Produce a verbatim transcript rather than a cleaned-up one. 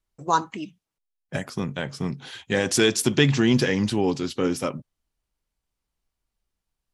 one team. Excellent, excellent. Yeah, it's it's the big dream to aim towards, I suppose, that